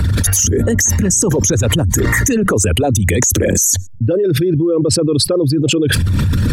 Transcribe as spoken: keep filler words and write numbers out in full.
Ekspresowo przez Atlantyk. Tylko z Atlantic Express. Daniel Fried, były ambasador Stanów Zjednoczonych